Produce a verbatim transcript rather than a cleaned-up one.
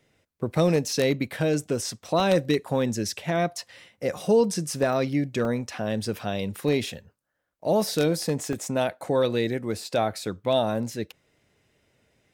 Proponents say because the supply of Bitcoins is capped, it holds its value during times of high inflation. Also, since it's not correlated with stocks or bonds, it